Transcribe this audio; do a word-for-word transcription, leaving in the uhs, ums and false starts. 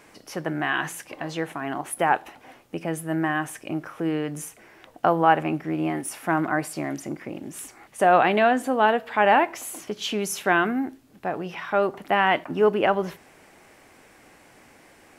to the mask as your final step, because the mask includes a lot of ingredients from our serums and creams. So I know it's a lot of products to choose from, but we hope that you'll be able to